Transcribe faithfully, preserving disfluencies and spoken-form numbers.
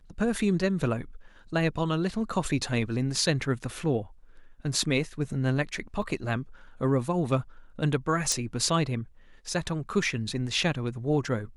The perfumed envelope lay upon a little coffee table in the centre of the floor, and Smith, with an electric pocket lamp, a revolver, and a brassey beside him, sat on cushions in the shadow of the wardrobe.